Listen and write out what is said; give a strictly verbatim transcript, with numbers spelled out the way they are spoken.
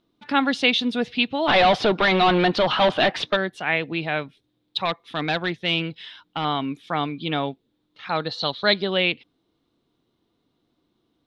conversations with people. I also bring on mental health experts. I we have talked from everything um, from, you know, how to self-regulate.